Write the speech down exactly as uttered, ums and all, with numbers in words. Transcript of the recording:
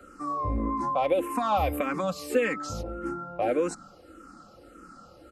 five oh five, five oh six, five oh seven.